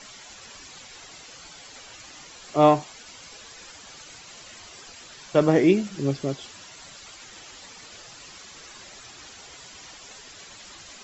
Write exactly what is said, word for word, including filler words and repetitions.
اه، شبه ايه؟ ما سمعتش.